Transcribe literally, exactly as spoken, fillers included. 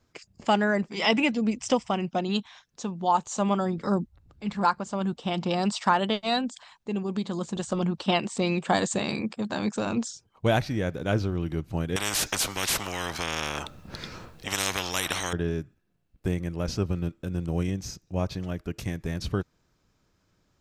funner and I think it would be still fun and funny to watch someone or or interact with someone who can't dance, try to dance, than it would be to listen to someone who can't sing, try to sing, if that makes sense. Well, actually, yeah, that, that is a really good point. It is. It's much more of a, even of a lighthearted thing and less of an an annoyance watching like the can't dance person.